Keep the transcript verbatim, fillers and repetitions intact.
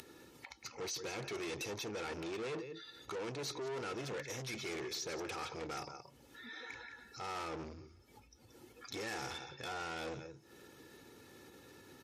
respect or the attention that I needed going to school. Now, these were educators that we're talking about. Um, yeah, uh,